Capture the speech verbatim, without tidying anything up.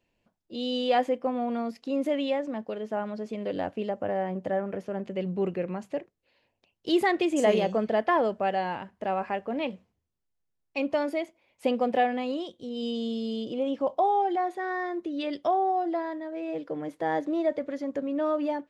Y hace como unos quince días, me acuerdo, estábamos haciendo la fila para entrar a un restaurante del Burger Master. Y Santi sí la había Sí. contratado para trabajar con él. Entonces se encontraron ahí y, y le dijo, hola Santi, y él, hola Anabel, ¿cómo estás? Mira, te presento a mi novia.